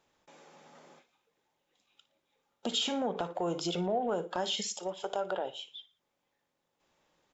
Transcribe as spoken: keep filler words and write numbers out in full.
Почему такое дерьмовое качество фотографий?